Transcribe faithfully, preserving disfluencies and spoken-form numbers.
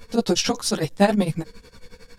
Tudod, hogy sokszor egy terméknek